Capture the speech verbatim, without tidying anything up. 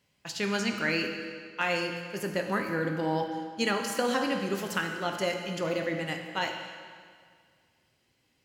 Question wasn't great. I was a bit more irritable, you know, still having a beautiful time, loved it, enjoyed every minute, but